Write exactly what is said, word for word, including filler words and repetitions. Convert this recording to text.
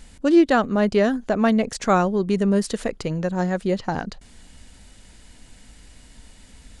Will you doubt, my dear, that my next trial will be the most affecting that I have yet had?